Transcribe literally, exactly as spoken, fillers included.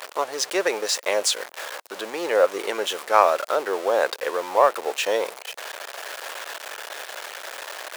On his giving this answer, the demeanor of the image of God underwent a remarkable change.